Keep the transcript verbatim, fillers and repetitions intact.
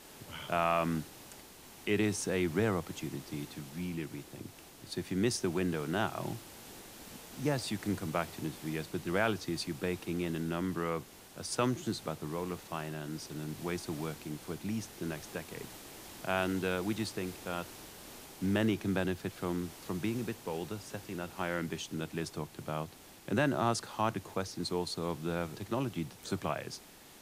Um, it is a rare opportunity to really rethink. So if you miss the window now, yes, you can come back to it in two years, but the reality is you're baking in a number of assumptions about the role of finance and ways of working for at least the next decade. And uh, we just think that many can benefit from, from being a bit bolder, setting that higher ambition that Liz talked about, and then ask harder questions also of the technology suppliers.